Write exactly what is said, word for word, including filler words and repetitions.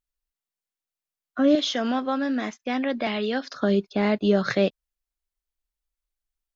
آیا شما وام مسکن را دریافت خواهید کرد یا خیر؟